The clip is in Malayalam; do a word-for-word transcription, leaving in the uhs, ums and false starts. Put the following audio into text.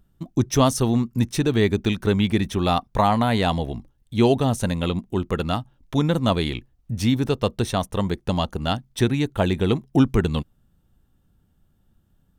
ഉച്ഛ്വാസവും നിശ്ചിത വേഗത്തിൽ ക്രമീകരിച്ചുള്ള പ്രാണായാമവും യോഗാസനങ്ങളും ഉൾപ്പെടുന്ന പുനർനവയിൽ ജീവിത തത്വശാസ്ത്രം വ്യക്തമാക്കുന്ന ചെറിയ കളികളും ഉൾപ്പെടുന്നു